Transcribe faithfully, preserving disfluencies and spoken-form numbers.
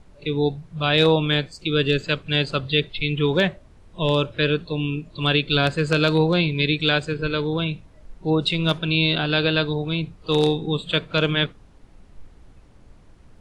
कि वो bio maths की वजह से अपने सब्जेक्ट चेंज हो गए और फिर तुम तुम्हारी क्लासेस अलग हो गई, मेरी क्लासेस अलग हो गई, कोचिंग अपनी अलग अलग हो गई। तो उस चक्कर में